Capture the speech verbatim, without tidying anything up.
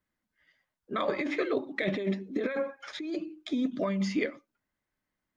Now, if you look at it, there are three key points here.